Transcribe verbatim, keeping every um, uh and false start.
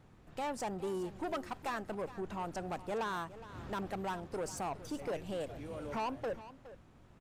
แก้วจันดีผู้บังคับการตำรวจภูธรจังหวัดยะลานำกำลังตรวจสอบที่เกิดเหตุพร้อมเปิด